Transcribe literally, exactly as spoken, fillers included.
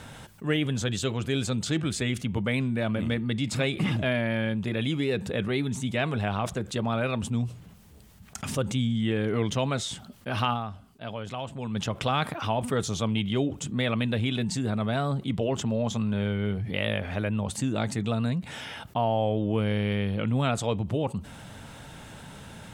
Ravens, og de så kunne stille sådan en triple safety på banen der med, mm. med, med de tre. Øh, det er da lige ved, at, at Ravens de gerne vil have haft at Jamal Adams nu. Fordi øh, Earl Thomas har af røget slagsmål med Chuck Clark, har opført sig som en idiot, mere eller mindre hele den tid, han har været i Baltimore, sådan øh, ja, halvanden års tid, aktivt eller andet, ikke? Og, øh, og nu er han altså røget på porten.